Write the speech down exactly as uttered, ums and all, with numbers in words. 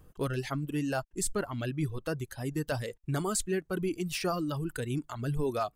और अल्हम्दुलिल्लाह इस पर अमल भी होता दिखाई देता है। नमाज प्लेट पर भी इंशाअल्लाहुल करीम अमल होगा।